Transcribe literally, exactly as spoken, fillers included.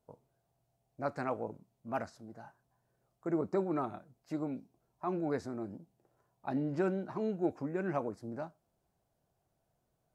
나타나고 말았습니다. 그리고 더구나 지금 한국에서는 안전 항구 훈련을 하고 있습니다.